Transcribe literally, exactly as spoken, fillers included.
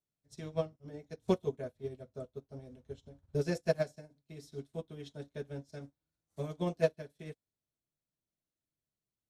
Amelyeket fotográfiailag tartottam érdekesnek. De az Eszterházen készült fotó is nagy kedvencem, ahol gondterhelt férfi